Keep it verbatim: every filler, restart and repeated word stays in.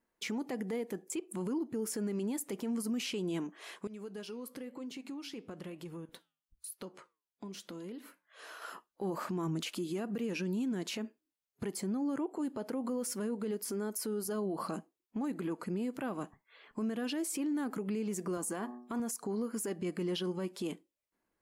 Почему тогда этот тип вылупился на меня с таким возмущением? У него даже острые кончики ушей подрагивают. Стоп, он что, эльф? Ох, мамочки, я брежу не иначе. Протянула руку и потрогала свою галлюцинацию за ухо. Мой глюк, имею право. У Миража сильно округлились глаза, а на скулах забегали желваки.